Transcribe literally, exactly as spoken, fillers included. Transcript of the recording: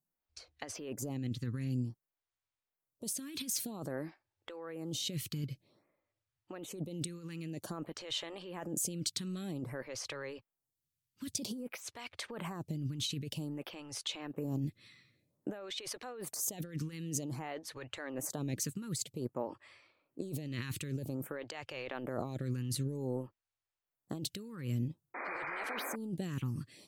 as he examined the ring. Beside his father, Dorian shifted. When she'd been dueling in the competition, he hadn't seemed to mind her history. What did he expect would happen when she became the king's champion? Though she supposed severed limbs and heads would turn the stomachs of most people, even after living for a decade under Aderlin's rule. And Dorian, who had never seen battle,